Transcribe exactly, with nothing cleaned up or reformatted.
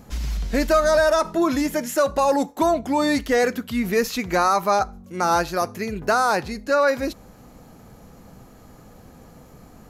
Então, galera, a polícia de São Paulo conclui o inquérito que investigava Nájila Trindade. Então, a investigação...